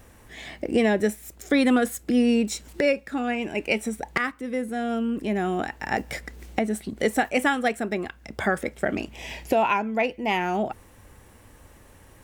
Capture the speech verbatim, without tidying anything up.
you know, just freedom of speech, Bitcoin, like it's just activism, you know, I, I just, it's, it sounds like something perfect for me. So I'm right now